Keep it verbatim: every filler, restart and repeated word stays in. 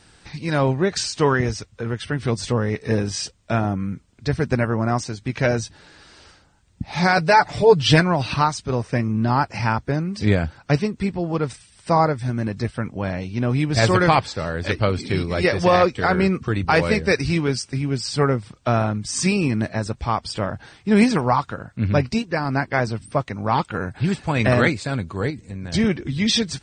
you know, Rick's story is Rick Springfield's story is um, different than everyone else's because had that whole General Hospital thing not happened, yeah. I think people would have thought of him in a different way. You know, he was as sort a of pop star as opposed to like yeah, this well, actor, I mean, pretty boy. I think or, that he was he was sort of um, seen as a pop star. You know, he's a rocker. Mm-hmm. Like deep down, that guy's a fucking rocker. He was playing and, great. Sounded great in that. Dude, you should